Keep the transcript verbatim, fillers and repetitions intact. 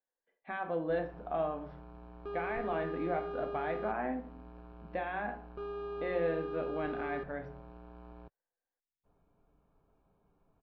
have a list of guidelines that you have to abide by, that is when I personally